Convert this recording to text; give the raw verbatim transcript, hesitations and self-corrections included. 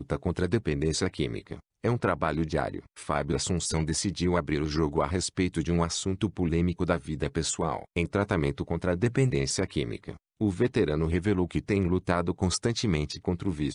luta contra a dependência química é um trabalho diário. Fábio Assunção decidiu abrir o jogo a respeito de um assunto polêmico da vida pessoal. Em tratamento contra a dependência química, o veterano revelou que tem lutado constantemente contra o vício.